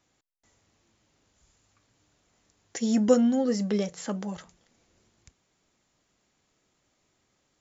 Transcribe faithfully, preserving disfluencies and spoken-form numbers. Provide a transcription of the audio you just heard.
ты ебанулась блядь собор